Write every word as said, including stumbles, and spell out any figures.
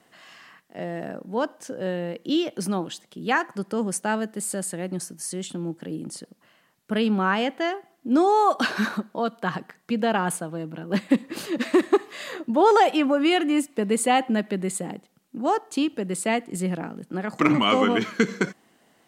Е, от, е, і, знову ж таки, як до того ставитися середньостатистичному українцю? Приймаєте? Ну, отак, підараса вибрали. Була імовірність п'ятдесят на п'ятдесят. От ті п'ятдесят зіграли. На рахунок того,